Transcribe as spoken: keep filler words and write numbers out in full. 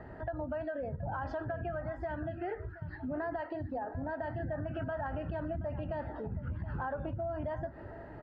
Mobile और आशंका की वजह से हमने फिर गुना दाखिल किया। गुना दाखिल करने के बाद आगे की हमने तहकीकात की। आरोपी को हिरासत